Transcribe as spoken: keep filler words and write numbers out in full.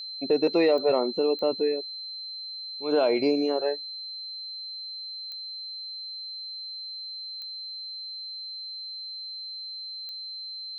दे दे तो या फिर आंसर बता दो यार। मुझे आइडिया ही नहीं आ रहा है।